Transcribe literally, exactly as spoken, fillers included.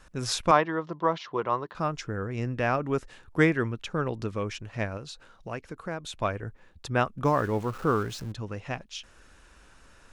The spider of the brushwood, on the contrary, endowed with greater maternal devotion, has, like the crab spider, to mount guard over hers until they hatch.